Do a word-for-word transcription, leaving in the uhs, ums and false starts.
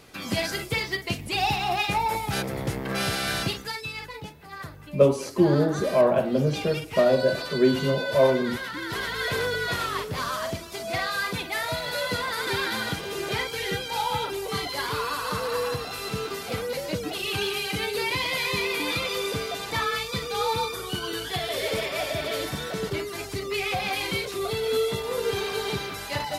Most schools are administered by the regional Oregon.